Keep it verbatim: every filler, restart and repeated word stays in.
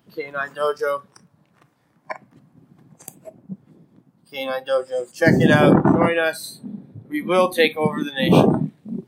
Canine Dojo. Canine Dojo. Check it out. Join us. We will take over the nation.